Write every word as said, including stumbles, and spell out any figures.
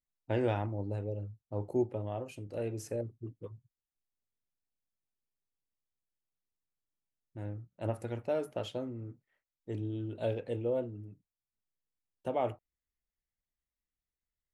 ايوه يا عم والله بلد او كوبا، ما اعرفش انت، اي بس هي كوبا. أيوة. انا افتكرتها بس عشان الأغ... اللي هو ال- تبع